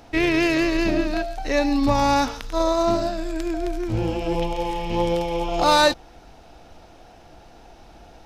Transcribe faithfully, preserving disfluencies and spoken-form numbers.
In my heart, I